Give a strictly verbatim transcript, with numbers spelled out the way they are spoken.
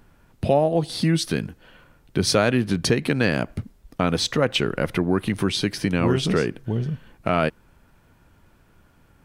Paul Houston decided to take a nap on a stretcher after working for sixteen hours straight. Where is it? Uh,